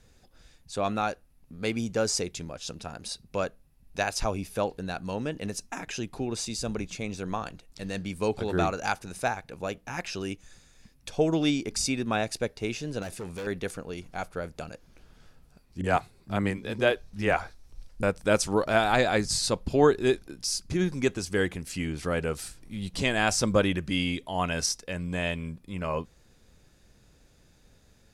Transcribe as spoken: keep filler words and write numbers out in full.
So I'm not, maybe he does say too much sometimes, but that's how he felt in that moment. And it's actually cool to see somebody change their mind and then be vocal Agreed. About it after the fact of like, actually totally exceeded my expectations and I feel very differently after I've done it. Yeah. I mean, that, yeah, that, that's, I, I support it. It's, people can get this very confused, right? Of you can't ask somebody to be honest and then, you know,